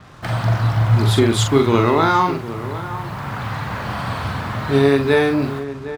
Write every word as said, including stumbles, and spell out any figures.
You see it squiggling around, and then